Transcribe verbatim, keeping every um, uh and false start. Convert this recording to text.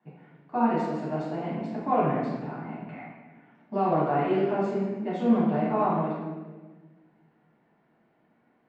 kahdestasadasta hengestä kolmeensataan henkeen. Lauantai-iltaisin ja sunnuntai-aamuisin